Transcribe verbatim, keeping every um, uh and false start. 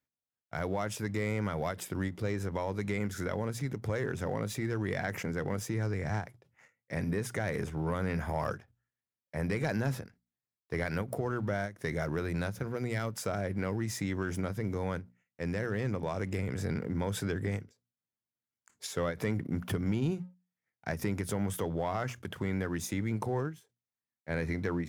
I watch the game. I watch the replays of all the games because I want to see the players. I want to see their reactions. I want to see how they act. And this guy is running hard. And they got nothing. They got no quarterback. They got really nothing from the outside, no receivers, nothing going. And they're in a lot of games, in most of their games. So I think, to me, I think it's almost a wash between their receiving cores. And I think their re-